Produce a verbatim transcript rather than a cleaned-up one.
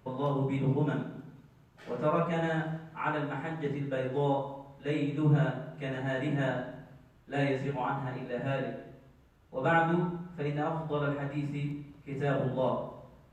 الله بالغمم وتركنا على المحجة البيضاء ليلها كنهارها لا يزيغ عنها إلا هالك. وبعد، فإن أفضل الحديث كتاب الله